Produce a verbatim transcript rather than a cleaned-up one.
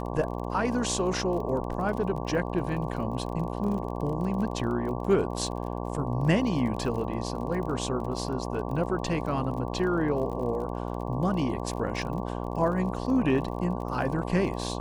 that either social or private objective incomes include only material goods. For many utilities and labor services that never take on a material or money expression are included in either case.